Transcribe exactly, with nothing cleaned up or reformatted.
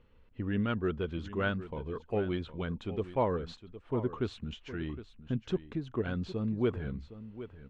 He remembered that his grandfather always went to the forest for the Christmas tree and took his grandson with him.